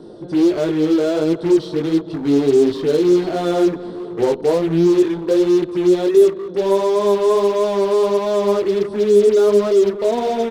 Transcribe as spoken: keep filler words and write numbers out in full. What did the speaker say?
ألا تشرك بي شيئا وطهر بيتي للطائفين والطائفين